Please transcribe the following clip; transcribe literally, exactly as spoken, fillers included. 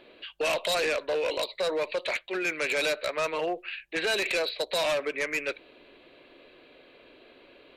وأعطائه الضوء الأخضر وفتح كل المجالات أمامه. لذلك استطاع بنيامين